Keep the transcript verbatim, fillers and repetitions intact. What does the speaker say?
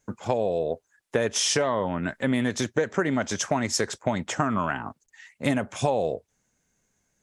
poll that's shown, I mean, it's just pretty much a twenty-six point turnaround in a poll.